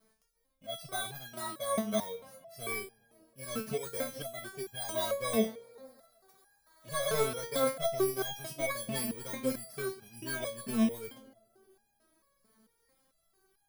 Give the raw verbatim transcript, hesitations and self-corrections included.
That's about one hundred nine thousand dollars. So, you know, tore down something under fifty thousand dollars gold. Oh, I got a couple emails this morning. Hey, we don't go to church, but we hear what you're doing with it.